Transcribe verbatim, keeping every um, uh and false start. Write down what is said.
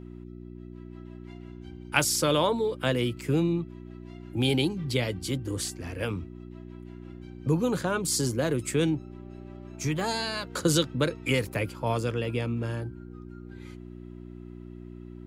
Assalomu alaykum mening jajji do'stlarim. Bugun ham sizlar uchun juda qiziq bir ertak hozirlaganman.